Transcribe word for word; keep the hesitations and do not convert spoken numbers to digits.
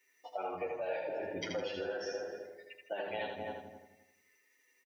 I don't get that. I think the question is, second.